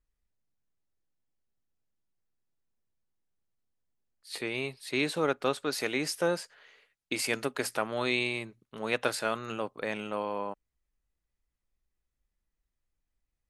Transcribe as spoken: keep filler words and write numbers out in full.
Sí, sí, sobre todo especialistas y siento que está muy, muy atrasado en lo, en lo